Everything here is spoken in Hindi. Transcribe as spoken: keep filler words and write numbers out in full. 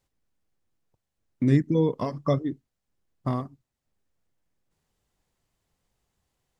नहीं तो आप काफी। हाँ।